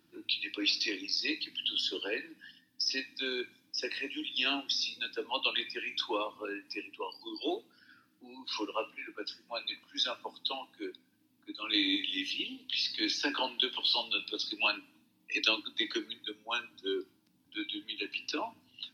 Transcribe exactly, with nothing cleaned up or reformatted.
euh, qui n'est pas hystérisée, qui est plutôt sereine. C'est de, ça crée du lien aussi, notamment dans les territoires, euh, les territoires ruraux, où il faut le rappeler, le patrimoine est plus important que, que dans les, les villes, puisque cinquante-deux pour cent de notre patrimoine est dans des communes de moins de, de deux mille habitants.